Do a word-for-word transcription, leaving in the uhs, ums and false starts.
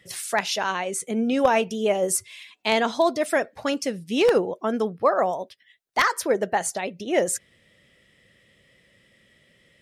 fresh eyes and new ideas and a whole different point of view on the world. That's where the best ideas